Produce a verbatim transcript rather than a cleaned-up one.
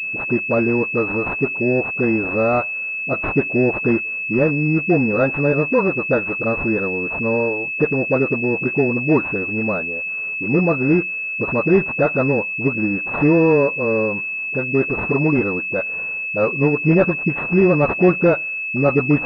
Полета за стыковкой, за отстыковкой. Я не помню, раньше, наверное, тоже это так же транслировалось, но к этому полету было приковано большее внимание. И мы могли посмотреть, как оно выглядит. Все, э, как бы это сформулировать-то. Э, но вот меня тут впечатлило, насколько надо быть